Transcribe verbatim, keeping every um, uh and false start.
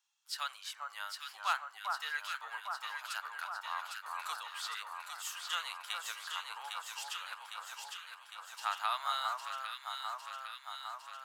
이천이십 년 후반 연대를 개봉을 하지 않을까. 근거도 없이 순전히 개인적인 감으로 추천해봅니다. 자, 다음은